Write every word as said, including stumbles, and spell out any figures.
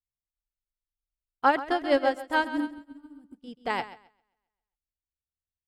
अर्थव्यवस्था गी मजबूत कीता ऐ।